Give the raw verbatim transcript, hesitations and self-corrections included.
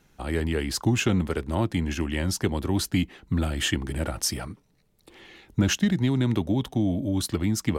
dajanja izkušenj, vrednot in življenjske modrosti mlajšim generacijam. Na štiridnevnem dogodku v Slovenski